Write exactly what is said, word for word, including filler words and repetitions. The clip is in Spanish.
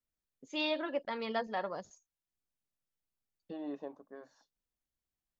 Sí, yo creo que también las larvas. Sí, siento que es